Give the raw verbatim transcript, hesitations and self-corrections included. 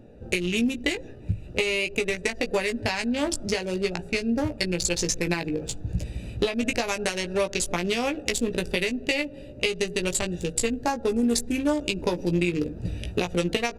el límite eh, que desde hace cuarenta años ya lo lleva haciendo en nuestros escenarios. La mítica banda de rock español es un referente eh, desde los años ochenta con un estilo inconfundible. La frontera